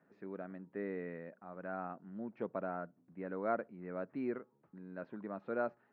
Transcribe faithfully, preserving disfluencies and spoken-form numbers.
Seguramente habrá mucho para dialogar y debatir. En las últimas horas